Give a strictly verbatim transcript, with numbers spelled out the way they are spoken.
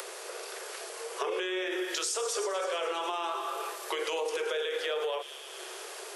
हमने जो सबसे बड़ा कारनामा कोई दो हफ्ते पहले किया वो